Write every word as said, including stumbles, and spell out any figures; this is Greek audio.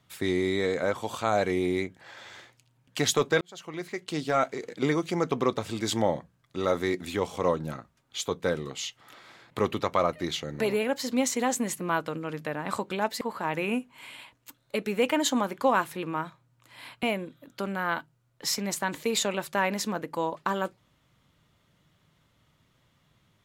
έχω χάρη. Και στο τέλος ασχολήθηκα και για, λίγο και με τον πρωταθλητισμό. Δηλαδή δύο χρόνια στο τέλος. Πρωτού τα παρατήσω. Εννοώ. Περιέγραψες μια σειρά συναισθημάτων νωρίτερα. Έχω κλάψει, έχω χαρεί. Επειδή έκανες ομαδικό άθλημα, ε, το να συναισθανθείς όλα αυτά είναι σημαντικό, αλλά